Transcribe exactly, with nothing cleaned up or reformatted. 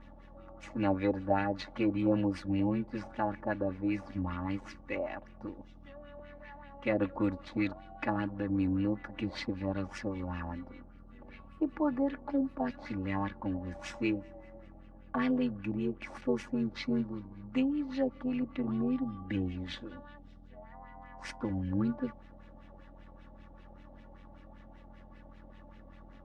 Na verdade, queríamos muito estar cada vez mais perto. Quero curtir cada minuto que estiver ao seu lado e poder compartilhar com você a alegria que estou sentindo desde aquele primeiro beijo. Estou muito